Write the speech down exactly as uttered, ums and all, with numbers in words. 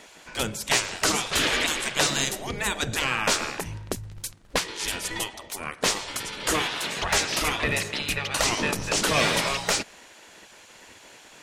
Guns get across, guns in L A will never die. Just multiply. Cross, cross, cross, cross.